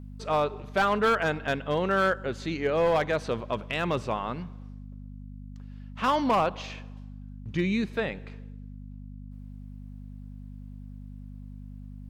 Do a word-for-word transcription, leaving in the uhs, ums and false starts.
Uh, founder and, and owner, uh, C E O, I guess, of, of Amazon. How much do you think